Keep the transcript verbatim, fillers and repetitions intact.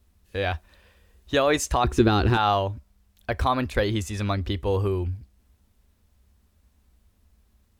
Yeah. He always talks about how a common trait he sees among people who